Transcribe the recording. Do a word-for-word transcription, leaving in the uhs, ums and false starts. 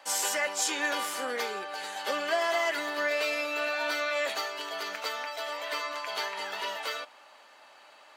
set you free. Let it